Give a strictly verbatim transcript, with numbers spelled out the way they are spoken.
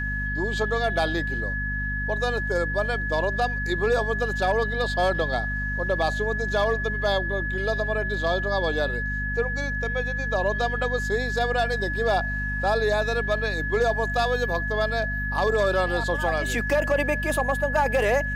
दुईश टका डाली किलो बर्तमान माने दरदाम ये अवस्था चाउल किलो शहे टका गोटे बासुमती चाउल तुम किलो तुम ये शहे टका बजार में तेणुक तुम जब दरदाम टाक से हिसाब से आनी देखा ताल या माने ये अवस्था हम भक्त मैंने आहरी हईरान शोषण स्वीकार करेंगे कि समस्त आगे